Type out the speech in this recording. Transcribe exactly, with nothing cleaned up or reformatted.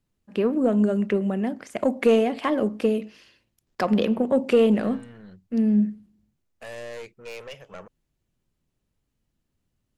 kiểu gần gần trường mình nó sẽ ok á, khá là ok, cộng điểm cũng ok nữa. Ừm. Ừ. Ê, nghe mấy hoạt động